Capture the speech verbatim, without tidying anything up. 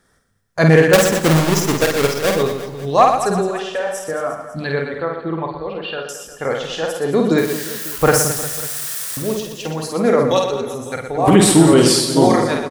Американские коммунисты так и рассказывают. В лавце было счастье, наверняка в тюрмах тоже счастье. Короче, счастье. Люди просто мучать чомусь, вони работають за зарплату, в лісу весь.